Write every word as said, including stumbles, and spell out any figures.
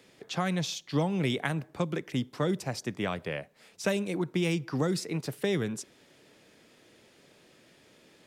China strongly and publicly protested the idea, saying it would be a gross interference